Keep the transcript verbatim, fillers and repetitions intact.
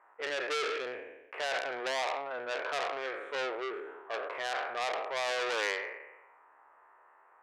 In addition, Captain Lawton and the company of soldiers are camped not far away.